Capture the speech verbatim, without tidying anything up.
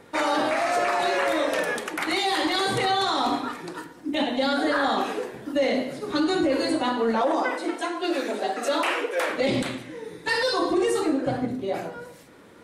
네, 안녕하세요. 네, 안녕하세요. 네, 방금 배그에서 막 올라온 제 짱돌입니다. 그죠? 네. 짱돌 본인 소개 부탁드릴게요.